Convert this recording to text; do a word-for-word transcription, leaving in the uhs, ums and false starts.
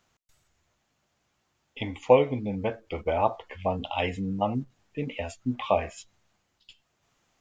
Im folgenden Wettbewerb gewann Eisenman den ersten Preis.